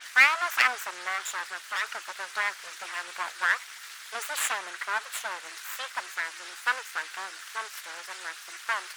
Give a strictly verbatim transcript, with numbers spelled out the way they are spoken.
Farmers also march over a flock of little donkeys behind a great rock. Missus Sherman called the children to seat themselves in the summer cycle in the front stores and left in front.